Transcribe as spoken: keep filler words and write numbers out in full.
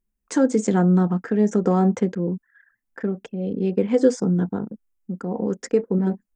잊혀지질 않나 봐. 그래서 너한테도 그렇게 얘기를 해 줬었나 봐. 그러니까 어떻게 보면